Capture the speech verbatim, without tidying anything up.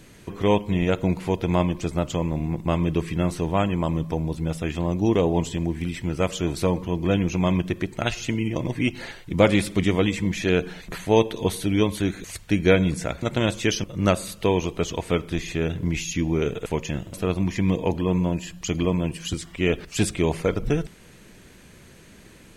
Wielokrotnie, jaką kwotę mamy przeznaczoną, mamy dofinansowanie, mamy pomoc miasta Zielona Góra, łącznie mówiliśmy zawsze w zaokrągleniu, że mamy te piętnaście milionów i, i bardziej spodziewaliśmy się kwot oscylujących w tych granicach. Natomiast cieszy nas to, że też oferty się mieściły w kwocie. Teraz musimy oglądnąć, przeglądać wszystkie, wszystkie oferty.